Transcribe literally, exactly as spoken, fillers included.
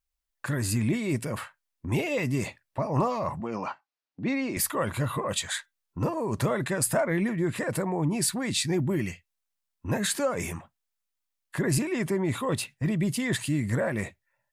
Крозелитов, меди полно было. Бери сколько хочешь. Ну, только старые люди к этому не свычны были. На что им? Крозелитами хоть ребятишки играли,